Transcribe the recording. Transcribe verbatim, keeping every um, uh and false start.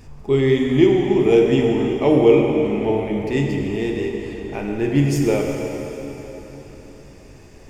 koye lewru rabiul awwal ɗum mawninte jimiyeede annabi l'islam